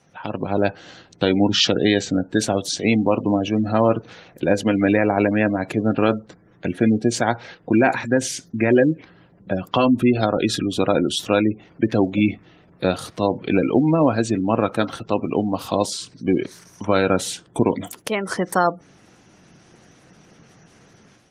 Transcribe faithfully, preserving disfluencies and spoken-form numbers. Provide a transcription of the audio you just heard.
الحرب على تيمور الشرقية سنة تسعة وتسعين برضه مع جون هاورد، الأزمة المالية العالمية مع كيفن راد ألفين وتسعة، كلها أحداث جلل قام فيها رئيس الوزراء الأسترالي بتوجيه خطاب إلى الأمة، وهذه المرة كان خطاب الأمة خاص بفيروس كورونا. كان خطاب